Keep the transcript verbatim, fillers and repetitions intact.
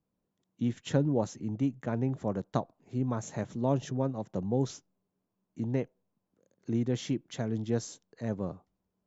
If Chen was indeed gunning for the top, he must have launched one of the most inept leadership challenges ever.